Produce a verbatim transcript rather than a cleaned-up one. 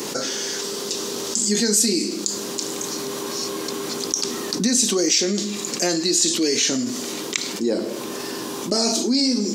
You can see this situation and this situation. Yeah. But we